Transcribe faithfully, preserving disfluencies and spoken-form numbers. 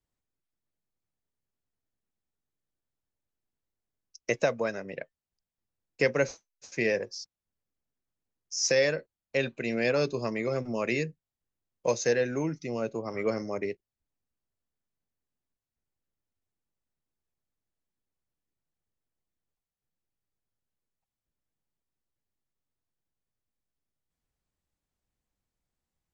Esta es buena, mira. ¿Qué prefieres? ¿Ser el primero de tus amigos en morir o ser el último de tus amigos en morir?